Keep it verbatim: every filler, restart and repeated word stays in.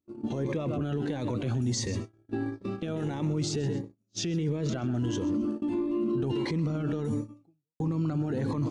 হয়তো আপোনালোকে আগতে শুনিছে তেওঁৰ নাম হৈছে শ্ৰীনিবাস ৰামানুজন দক্ষিণ ভাৰতৰ পুনম নামৰ এখন